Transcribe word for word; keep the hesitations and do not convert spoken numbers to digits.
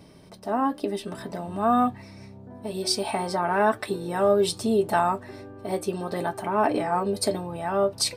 كيفاش مخدومه، هي شي حاجه راقيه وجديده. هذه موديلات رائعه متنوعه